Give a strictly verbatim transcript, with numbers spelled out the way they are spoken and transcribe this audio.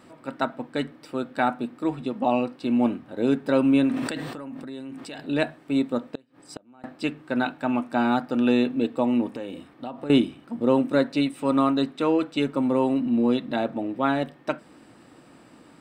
กตับปกิจเพื่อการปิกรุยบอลจิมุนหรือเตรเมียนกิจพรมเปรียงจะเละปีปฏิสมาชิกคณะกรรมการตนเลเมกองหนุเตดอปีกำรงประจิโฟนอนได้โจเจียกำรงมวยได้บ่งไว้ตัก